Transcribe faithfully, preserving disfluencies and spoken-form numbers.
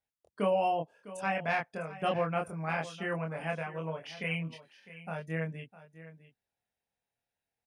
go all tie it back to Double or Nothing last year when they had that little exchange uh, during the